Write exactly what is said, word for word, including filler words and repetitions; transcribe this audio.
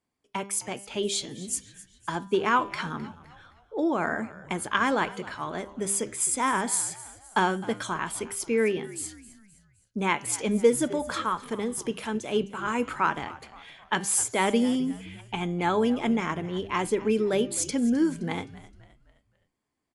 expectations of the outcome, or, as I like to call it, the success of the class experience. Next, invisible confidence becomes a byproduct of studying and knowing anatomy as it relates to movement